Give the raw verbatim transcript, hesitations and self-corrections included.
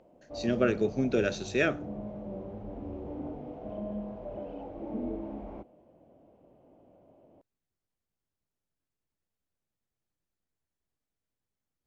sino para el conjunto de la sociedad.